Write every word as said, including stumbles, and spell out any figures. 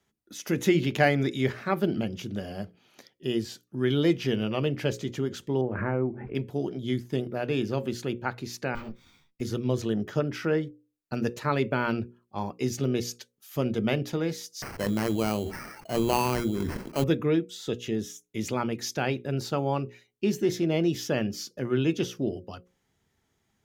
strategic aim that you haven't mentioned there is religion, and I'm interested to explore how important you think that is. Obviously, Pakistan is a Muslim country, and the Taliban are Islamist fundamentalists. They may well ally with other groups such as Islamic State and so on. Is this in any sense a religious war by